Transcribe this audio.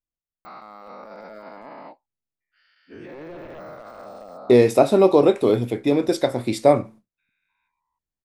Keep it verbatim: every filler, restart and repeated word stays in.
Eh, estás en lo correcto, efectivamente es Kazajistán.